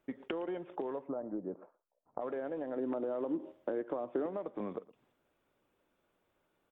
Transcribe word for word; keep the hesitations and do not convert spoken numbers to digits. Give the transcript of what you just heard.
Victorian school of languages. അവിടെയാണ് ഞങ്ങൾ ഈ മലയാളം ക്ലാസ്സുകൾ നടത്തുന്നത്.